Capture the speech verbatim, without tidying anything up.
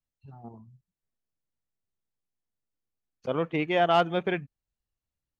हाँ। चलो ठीक है यार, आज मैं फिर